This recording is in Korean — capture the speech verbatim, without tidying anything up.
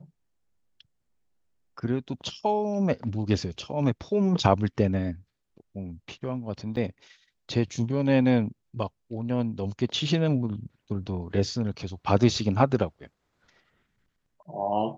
그래도 처음에 모르겠어요. 처음에 폼 잡을 때는 조금 필요한 것 같은데 제 주변에는 막 오 년 넘게 치시는 분들도 레슨을 계속 받으시긴 하더라고요. 아,